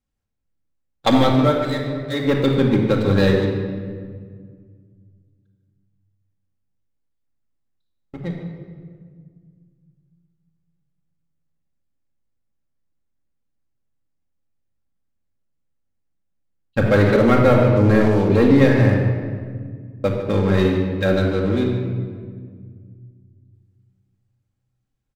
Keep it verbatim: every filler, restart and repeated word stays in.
अब मथुरा के लिए ढूंढेंगे तो फिर दिक्कत हो जाएगी। ठीक है, परिक्रमा का हमने वो ले लिया है, तब तो भाई जाना जरूरी।